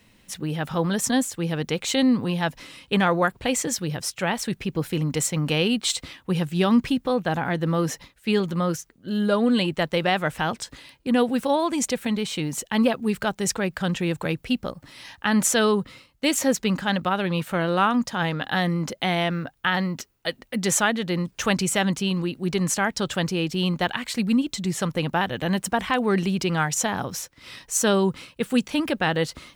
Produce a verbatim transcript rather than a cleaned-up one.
We have homelessness, we have addiction, we have in our workplaces, we have stress, we have people feeling disengaged, we have young people that are the most, feel the most lonely that they've ever felt. You know, we've all these different issues, and yet we've got this great country of great people. And so this has been kind of bothering me for a long time, and um, and I decided in twenty seventeen, we, we didn't start till twenty eighteen, that actually we need to do something about it. And it's about how we're leading ourselves. So if we think about it,